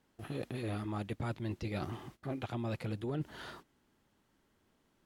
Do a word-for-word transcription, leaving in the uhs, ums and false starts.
ama departmentiga dhaqamada kala duwan